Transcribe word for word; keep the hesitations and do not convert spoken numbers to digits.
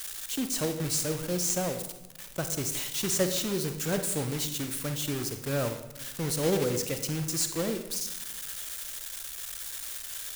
She told me so herself. That is, she said she was a dreadful mischief when she was a girl, and was always getting into scrapes.